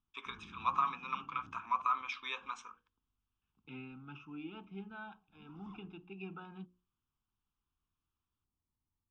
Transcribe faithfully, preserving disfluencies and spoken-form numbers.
فكرتي في المطعم ان انا ممكن افتح مطعم مشويات مثلا. آه، مشويات هنا، آه، ممكن تتجه بقى